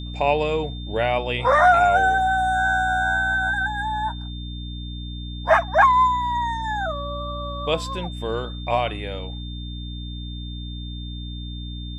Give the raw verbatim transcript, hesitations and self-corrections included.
Apollo Rally Owl. Bustin' for Audio.